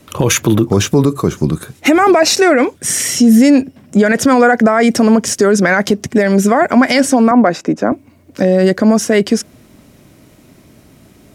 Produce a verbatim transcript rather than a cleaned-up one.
Hoş bulduk. Hoş bulduk, hoş bulduk. Hemen başlıyorum. Sizin yönetmen olarak daha iyi tanımak istiyoruz. Merak ettiklerimiz var ama en sondan başlayacağım. Ee, Yakamoto Seikyu